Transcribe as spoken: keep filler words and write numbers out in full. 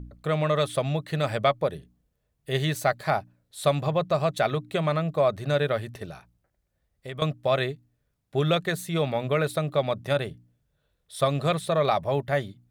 ଆକ୍ରମଣର ସମ୍ମୁଖୀନ ହେବା ପରେ ଏହି ଶାଖା ସମ୍ଭବତଃ ଚାଲୁକ୍ୟମାନଙ୍କ ଅଧୀନରେ ରହିଥିଲା ଏବଂ ପରେ ପୁଲକେଶୀ ଓ ମଙ୍ଗଳେଶଙ୍କ ମଧ୍ୟରେ ସଂଘର୍ଷର ଲାଭ ଉଠାଇ